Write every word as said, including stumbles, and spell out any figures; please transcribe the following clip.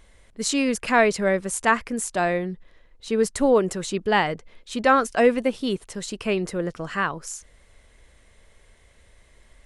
The shoes carried her over stack and stone. She was torn till she bled. She danced over the heath till she came to a little house.